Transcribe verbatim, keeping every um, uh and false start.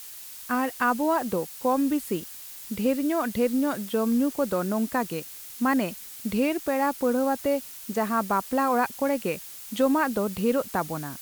ᱟᱨ ᱟᱵᱚᱣᱟᱜ ᱫᱚ ᱠᱚᱢ ᱵᱤᱥᱤ ᱰᱷᱮᱨ ᱧᱚᱜ ᱰᱷᱮᱨ ᱧᱚᱜ ᱡᱚᱢ ᱧᱩ ᱠᱚᱫᱚ ᱱᱚᱝᱠᱟ ᱜᱮ ᱢᱟᱱᱮ ᱰᱷᱮᱨ ᱯᱮᱲᱟ ᱯᱟᱹᱲᱦᱟᱹ ᱟᱛᱮ ᱡᱟᱦᱟᱸ ᱵᱟᱯᱞᱟ ᱚᱲᱟᱜ ᱠᱚᱨᱮ ᱜᱮ ᱡᱚᱢᱟᱜ ᱫᱚ ᱰᱷᱮᱨᱚᱜ ᱛᱟᱵᱚᱱᱟ᱾